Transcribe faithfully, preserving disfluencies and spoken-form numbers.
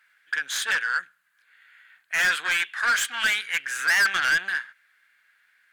consider as we personally examine